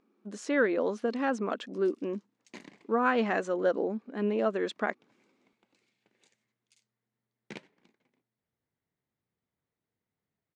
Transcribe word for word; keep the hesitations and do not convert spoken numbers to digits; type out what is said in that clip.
the cereals that has much gluten. Rye has a little, and the others practically.